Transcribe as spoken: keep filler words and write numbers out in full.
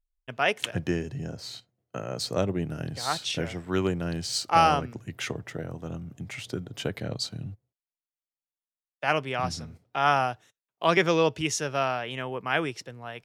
a bike then. I did, yes. Uh, so that'll be nice. Gotcha. There's a really nice uh, um, like lakeshore trail that I'm interested to check out soon. That'll be awesome. Mm-hmm. Uh, I'll give a little piece of uh, you know, what my week's been like.